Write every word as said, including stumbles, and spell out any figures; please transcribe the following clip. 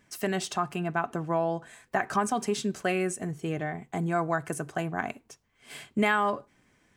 finished talking about the role that consultation plays in theater and your work as a playwright. Now,